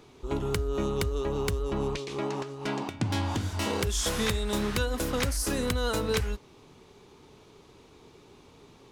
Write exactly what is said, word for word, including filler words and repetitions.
Eşkinin kafasına bir